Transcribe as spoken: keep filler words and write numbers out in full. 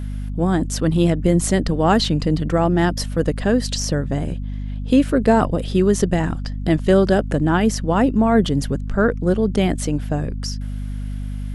Once, when he had been sent to Washington to draw maps for the Coast Survey, he forgot what he was about and filled up the nice white margins with pert little dancing folks.